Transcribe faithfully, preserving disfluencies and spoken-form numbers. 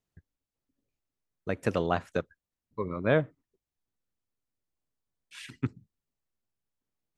Like to the left of, we'll go there.